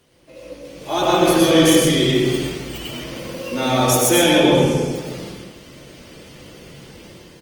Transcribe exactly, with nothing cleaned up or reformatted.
Адам Зеленський на сцену.